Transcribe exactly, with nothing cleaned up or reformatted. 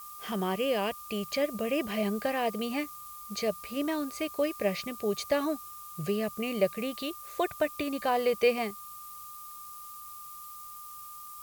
हमारे art teacher बड़े भयंकर आदमी हैं। जब भी मैं उनसे कोई प्रश्न पूछता हूँ, वे अपनी लकड़ी की फुट पट्टी निकाल लेते हैं।